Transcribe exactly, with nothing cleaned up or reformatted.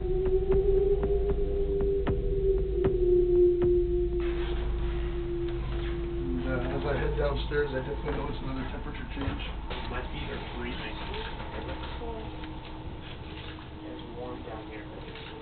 And uh, as I head downstairs, I definitely notice another temperature change. My feet are freezing. It's warm down here.